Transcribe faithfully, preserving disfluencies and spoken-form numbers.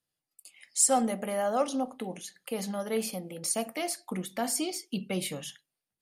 Són depredadors nocturns que es nodreixen d'insectes, crustacis i peixos.